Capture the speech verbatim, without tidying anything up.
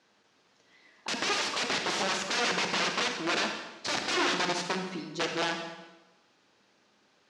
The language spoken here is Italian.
Appena scoperta la scuola di caricatura, cercò di sconfiggerla.